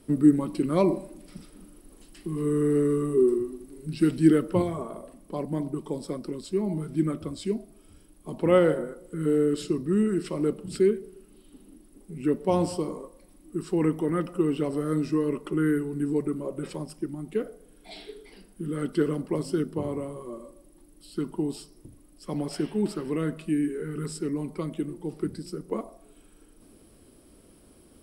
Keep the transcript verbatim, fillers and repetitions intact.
Depuis matinal, euh, je ne dirais pas par manque de concentration, mais d'inattention. Après euh, ce but, il fallait pousser. Je pense qu'il faut reconnaître que j'avais un joueur clé au niveau de ma défense qui manquait. Il a été remplacé par euh, Seko Samasekou, c'est vrai qu'il est resté longtemps qu'il ne compétissait pas.